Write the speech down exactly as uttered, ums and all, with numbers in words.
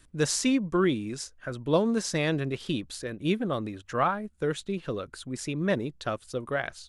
The sea breeze has blown the sand into heaps, and even on these dry, thirsty hillocks we see many tufts of grass.